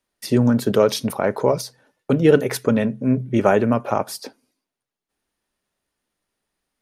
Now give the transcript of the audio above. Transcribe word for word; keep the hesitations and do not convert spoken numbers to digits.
Beziehungen zu deutschen Freikorps und ihren Exponenten wie Waldemar Pabst.